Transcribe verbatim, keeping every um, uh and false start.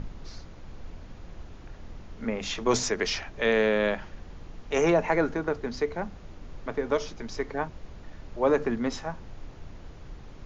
ماشي. بص يا باشا، آه، ايه هي الحاجة اللي تقدر تمسكها، ما تقدرش تمسكها ولا تلمسها